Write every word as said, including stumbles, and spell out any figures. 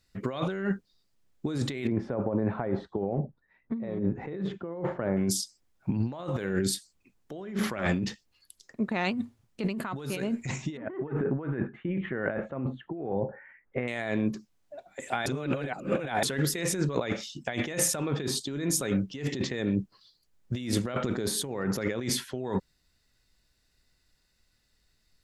brother was dating someone in high school, mm-hmm. and his girlfriend's mother's boyfriend. Okay, getting complicated. Was a, yeah, was a, was a teacher at some school, and I don't know, I don't know the circumstances, but like I guess some of his students like gifted him these replica swords, like at least four of